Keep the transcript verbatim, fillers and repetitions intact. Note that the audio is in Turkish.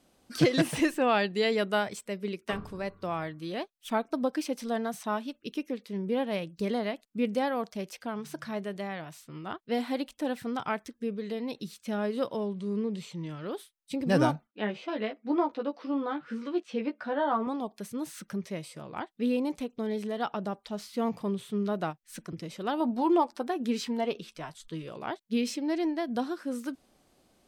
kelisesi var diye ya da işte birlikten kuvvet doğar diye farklı bakış açılarına sahip iki kültürün bir araya gelerek bir değer ortaya çıkarması kayda değer aslında. Ve her iki tarafında artık birbirlerine ihtiyacı olduğunu düşünüyoruz. Çünkü bu Neden? nok- yani şöyle bu noktada kurumlar hızlı ve çevik karar alma noktasında sıkıntı yaşıyorlar ve yeni teknolojilere adaptasyon konusunda da sıkıntı yaşıyorlar ve bu noktada girişimlere ihtiyaç duyuyorlar. Girişimlerin de daha hızlı